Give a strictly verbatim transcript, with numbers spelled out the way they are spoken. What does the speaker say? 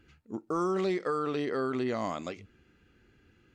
early, early, early on, like